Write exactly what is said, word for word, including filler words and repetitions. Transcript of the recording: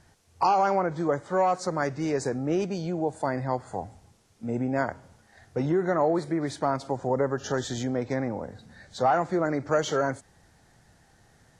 All I want to do, I throw out some ideas that maybe you will find helpful, maybe not. But you're going to always be responsible for whatever choices you make anyways. So I don't feel any pressure on